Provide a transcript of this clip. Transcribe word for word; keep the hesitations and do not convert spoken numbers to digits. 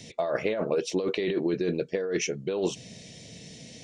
Our hamlet's located within the parish of Bilsby.